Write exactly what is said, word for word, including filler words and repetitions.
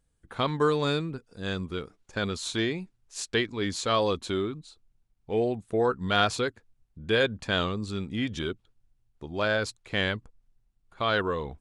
Cumberland and the Tennessee, stately solitudes, old Fort Massac, dead towns in Egypt, the last camp, Cairo.